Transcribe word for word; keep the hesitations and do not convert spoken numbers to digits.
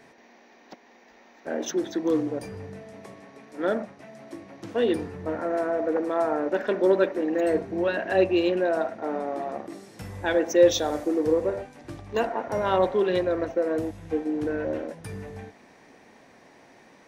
شوف تقول ده. تمام. طيب انا بدل ما ادخل برودكت هناك واجي هنا اعمل سيرش على كل برودكت، لا انا على طول هنا مثلا في